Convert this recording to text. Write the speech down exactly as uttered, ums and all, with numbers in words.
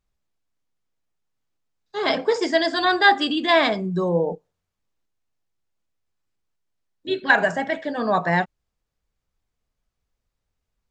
Eh, questi se ne sono andati ridendo. Mi- Guarda, sai perché non ho aperto?